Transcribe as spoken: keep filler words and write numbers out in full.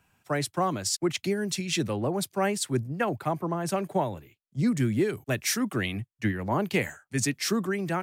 Price Promise, which guarantees you the lowest price with no compromise on quality. You do you. Let TruGreen do your lawn care. Visit True Green dot